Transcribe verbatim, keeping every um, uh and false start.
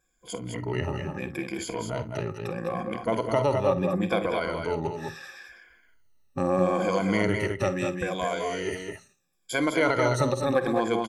Se on niinku ihan, ihan niin tikissä ollut näitä juttuja. Katsotaan, niin mitä pelaajia on tullut. Uh, Heillä on merkittäviä pelaajia. Sen mä tiedän, että sen takia mä olisin